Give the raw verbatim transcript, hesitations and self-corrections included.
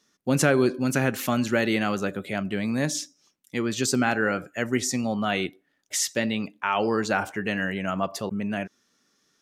once I was, once I had funds ready and I was like, okay, I'm doing this, it was just a matter of every single night spending hours after dinner. You know, I'm up till midnight